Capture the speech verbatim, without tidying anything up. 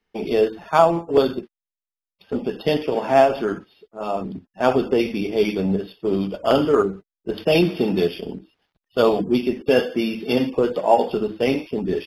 is how would some potential hazards, um, how would they behave in this food under the same conditions? So we could set these inputs all to the same conditions.